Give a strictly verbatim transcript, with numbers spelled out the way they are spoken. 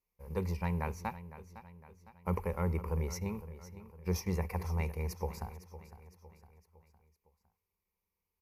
d'oxygène dans le sang, un, un des premiers signes, je suis à quatre-vingt-quinze pour cent.